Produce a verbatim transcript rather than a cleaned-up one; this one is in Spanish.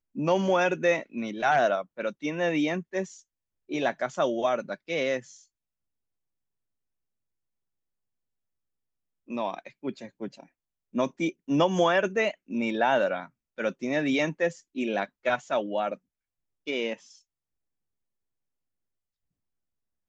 No muerde ni ladra, pero tiene dientes y la casa guarda. ¿Qué es? No, escucha, escucha. No, ti- no muerde ni ladra, pero tiene dientes y la casa guarda. ¿Qué es?